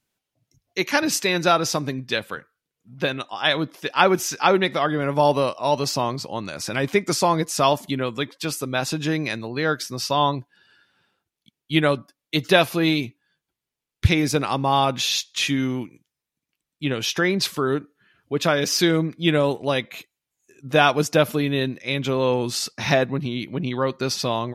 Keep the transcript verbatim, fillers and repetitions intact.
it kind of stands out as something different than I would, th- I would, I would make the argument of all the, all the songs on this. And I think the song itself, you know, like just the messaging and the lyrics in the song, you know, it definitely pays an homage to, you know, Strange Fruit, which I assume, you know, like that was definitely in Angelo's head when he, when he wrote this song.